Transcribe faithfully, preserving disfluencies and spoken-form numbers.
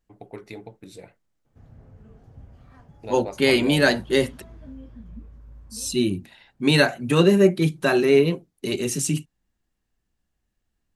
un poco el tiempo, pues ya las Ok, vas cambiando. mira, este, sí, mira, yo desde que instalé eh, ese sistema,